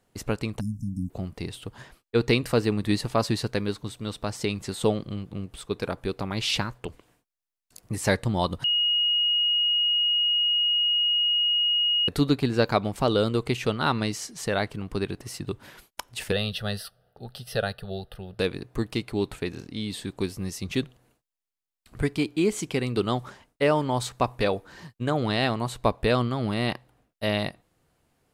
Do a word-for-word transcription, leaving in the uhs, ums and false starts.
Isso pra tentar entender o contexto. Eu tento fazer muito isso, eu faço isso até mesmo com os meus pacientes. Eu sou um, um, um psicoterapeuta mais chato, de certo modo. Tudo que eles acabam falando, eu questiono, ah, mas será que não poderia ter sido diferente? Mas o que será que o outro deve... Por que que o outro fez isso e coisas nesse sentido? Porque esse, querendo ou não, é o nosso papel. Não é, o nosso papel não é... é